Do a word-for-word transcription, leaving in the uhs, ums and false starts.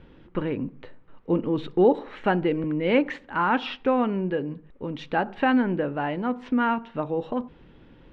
bringt und uns auch von dem nächst anstehenden und stattfindenden Weihnachtsmarkt verrochert.